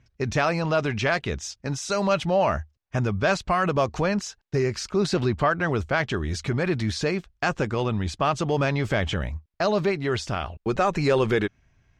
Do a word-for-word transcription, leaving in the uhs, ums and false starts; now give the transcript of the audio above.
Italian leather jackets, and so much more. And the best part about Quince, they exclusively partner with factories committed to safe, ethical, and responsible manufacturing. Elevate your style without the elevated...